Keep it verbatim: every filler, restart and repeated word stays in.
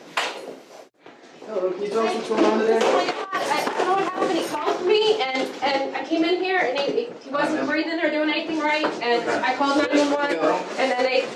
Hello, can you tell us what's going on today? I don't know what happened. He called me, and, and I came in here, and he, he wasn't breathing or doing anything right, and I called nine one one, and then they...